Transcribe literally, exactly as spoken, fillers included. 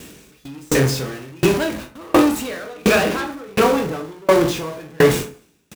peace and serenity. Like, who's here? Like, I have, you know when Dumbledore would show up in Harry